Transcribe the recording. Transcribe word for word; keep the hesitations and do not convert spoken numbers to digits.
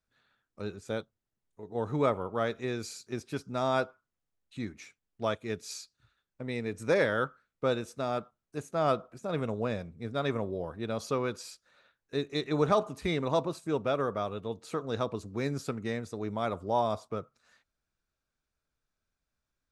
is that, or, or whoever, right, is is just not huge. Like it's, I mean, it's there, but it's not, it's not, it's not even a win. It's not even a war, you know? So it's, it, it would help the team. It'll help us feel better about it. It'll certainly help us win some games that we might have lost, but